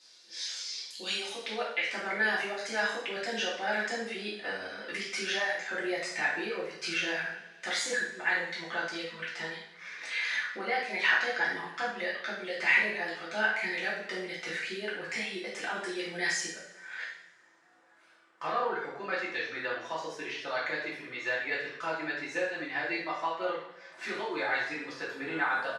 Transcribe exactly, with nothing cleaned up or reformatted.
وهي خطوة اعتبرناها في وقتها خطوة جبارة في في اتجاه حرية التعبير وفي اتجاه ترسيخ معالم الديمقراطية في موريتانيا. ولكن الحقيقة أنه قبل قبل تحرير هذا الفضاء كان لابد من التفكير وتهيئة الأرضية المناسبة. قرار الحكومة تجميد مخصص الاشتراكات في الميزانيات القادمة زاد من هذه المخاطر في ضوء عجز المستثمرين عن